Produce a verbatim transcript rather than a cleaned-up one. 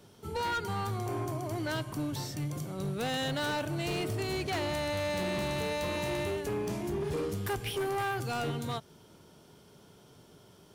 Μόνο να ακούσει δεν αρνήθηκε κάποιο άγαλμα.